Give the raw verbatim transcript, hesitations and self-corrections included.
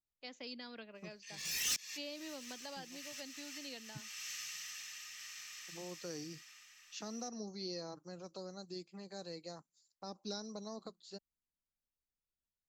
क्या सही नाम रख रखा है उसका। सेम ही मतलब आदमी को कंफ्यूज ही नहीं करना। वो तो है ही। शानदार मूवी है यार, मेरा तो है ना देखने का रह गया। आप प्लान बनाओ कब।